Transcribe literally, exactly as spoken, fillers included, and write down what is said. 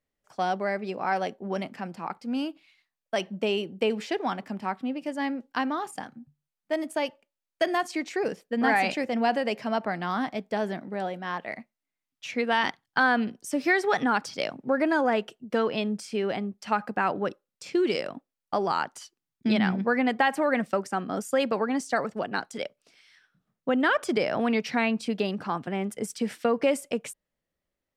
club, wherever you are, like wouldn't come talk to me, like they they should want to come talk to me because I'm I'm awesome. Then it's like, then that's your truth. Then that's right. the truth. And whether they come up or not, it doesn't really matter. True that. Um, so here's what not to do. We're going to like go into and talk about what to do a lot. You mm-hmm. know, we're going to, that's what we're going to focus on mostly, but we're going to start with what not to do. What not to do when you're trying to gain confidence is to focus ex-